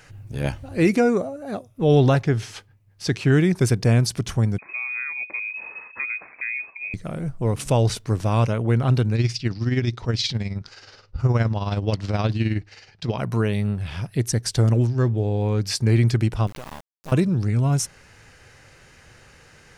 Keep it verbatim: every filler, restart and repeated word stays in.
Yeah. Ego or lack of security, there's a dance between the ego or a false bravado when underneath you're really questioning, who am I? What value do I bring? It's external rewards, needing to be pumped up. I didn't realize